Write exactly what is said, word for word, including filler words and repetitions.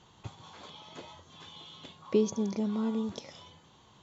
песни для маленьких